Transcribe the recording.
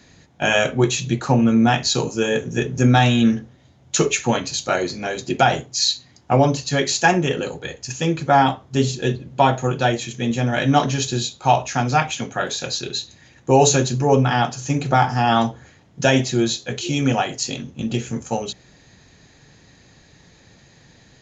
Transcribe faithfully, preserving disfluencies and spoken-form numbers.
uh, which had become the ma sort of the, the the main touch point, I suppose, in those debates. I wanted to extend it a little bit to think about this uh, byproduct data as being generated not just as part of transactional processes, but also to broaden that out to think about how data is accumulating in different forms.